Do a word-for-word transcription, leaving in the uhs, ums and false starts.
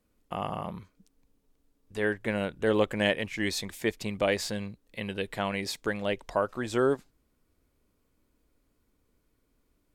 Um, they're gonna they're looking at introducing fifteen bison into the county's Spring Lake Park Reserve.